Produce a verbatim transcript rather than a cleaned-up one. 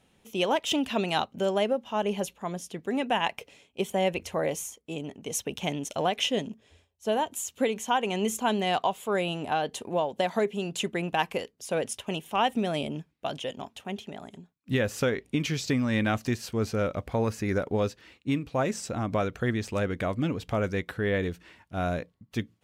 With the election coming up, the Labor Party has promised to bring it back if they are victorious in this weekend's election. So that's pretty exciting. And this time they're offering, uh, to, well, they're hoping to bring back it so it's twenty-five million budget, not twenty million. Yes, so interestingly enough, this was a, a policy that was in place uh, by the previous Labor government. It was part of their creative uh, de-